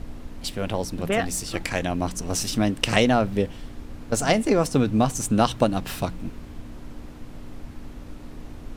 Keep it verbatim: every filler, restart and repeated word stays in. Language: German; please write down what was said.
Ich bin mir tausendprozentig sicher, keiner macht sowas. Ich meine, keiner will... Das Einzige, was du damit machst, ist Nachbarn abfucken.